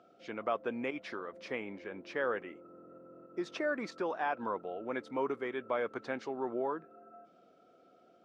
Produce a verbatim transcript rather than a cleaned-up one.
about the nature of change and charity. Is charity still admirable when it's motivated by a potential reward?